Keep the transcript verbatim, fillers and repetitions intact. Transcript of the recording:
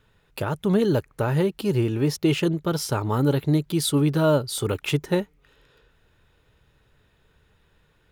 क्या तुम्हें लगता है कि रेलवे स्टेशन पर सामान रखने की सुविधा सुरक्षित है?